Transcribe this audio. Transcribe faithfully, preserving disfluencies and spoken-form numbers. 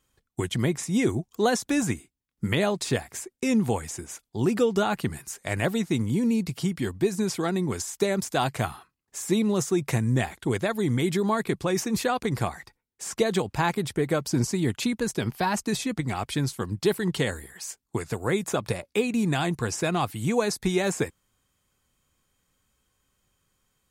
which makes you less busy. Mail checks, invoices, legal documents, and everything you need to keep your business running with Stamps dot com. Seamlessly connect with every major marketplace and shopping cart. Schedule package pickups and see your cheapest and fastest shipping options from different carriers, with rates up to eighty-nine percent off U S P S at